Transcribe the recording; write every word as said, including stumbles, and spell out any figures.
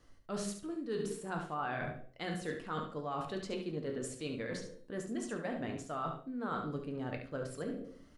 A splendid sapphire, answered Count Golofta, taking it in his fingers, but as Mister Redmane saw, not looking at it closely.